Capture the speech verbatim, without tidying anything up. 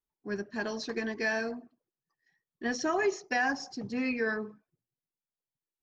where the petals are going to go. And it's always best to do your